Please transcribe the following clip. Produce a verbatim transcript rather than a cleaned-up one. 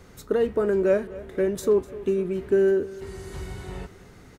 Subscribe பண்ணுங்க ட்ரெண்ட்ஸோ டிவிக்கு.